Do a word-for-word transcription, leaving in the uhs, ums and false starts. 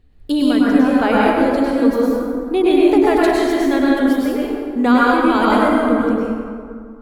ఈ మధ్య బయట భోజనం కోసం నేను ఎంత ఖర్చు చేస్తున్నానో చూస్తే నాకు బాధగా ఉంటుంది.